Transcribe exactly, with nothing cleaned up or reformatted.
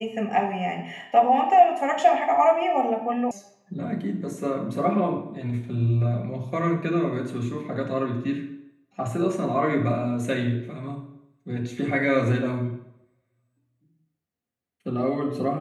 دسم أوي يعني. طب هو أنت ما بتتفرّجش على حاجة عربي والّا كُلّه لأ أكيد، بس بصراحة يعني في ال مؤخرًا كده ما بقيتش باشوف حاجات عربي كتير، حسّيت أصلًا العربي بقى سيء فاهمة؟ ما بقتش في حاجة زي الأول. في الأول بصراحة